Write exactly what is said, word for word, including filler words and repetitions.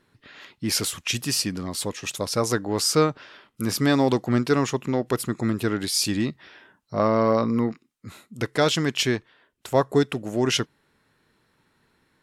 и с очите си да насочваш това. Сега за гласа не сме много да коментирам, защото много път сме коментирали с Siri, а, но да кажем, че това, което говориш,